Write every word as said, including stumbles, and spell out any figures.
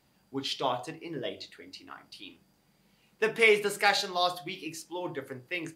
which started in late twenty nineteen. The pair's discussion last week explored different things,